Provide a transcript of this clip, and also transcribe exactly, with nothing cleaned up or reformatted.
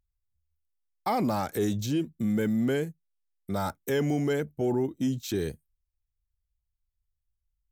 A na-eji mmemme na emume pụrụ iche